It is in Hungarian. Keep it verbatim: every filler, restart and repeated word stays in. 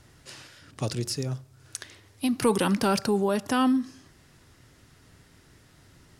Patricia? Én programtartó voltam.